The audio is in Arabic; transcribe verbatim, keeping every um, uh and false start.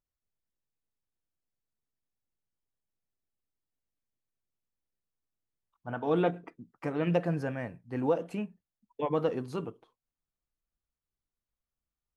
ما انا بقول لك الكلام ده كان زمان، دلوقتي الموضوع بدأ يتظبط.